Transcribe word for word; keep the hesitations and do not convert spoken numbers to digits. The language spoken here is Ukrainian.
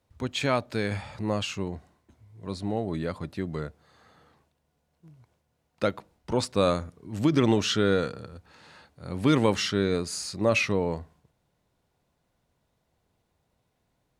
Почати нашу розмову я хотів би так просто видернувши, вирвавши з нашого